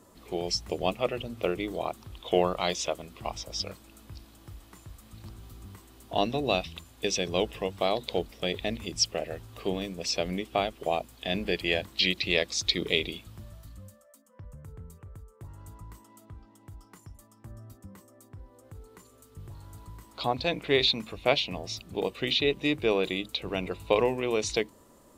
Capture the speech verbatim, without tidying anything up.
cools the one hundred thirty watt Core i seven processor. On the left is a low-profile cold plate and heat spreader cooling the seventy-five watt NVIDIA G T X two eighty. Content creation professionals will appreciate the ability to render photorealistic